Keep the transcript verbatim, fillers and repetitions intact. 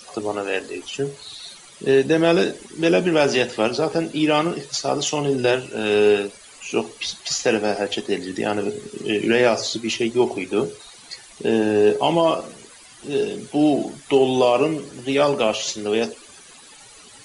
bana verdiyi üçün. E, deməli, belə bir vəziyyət var. Zaten İranın iqtisadı son illər e, çox pis, pis tərəfə hərəkət edirdi. Yəni, e, ürək açıcı bir şey yox idi. E, amma e, bu dolların real qarşısında və ya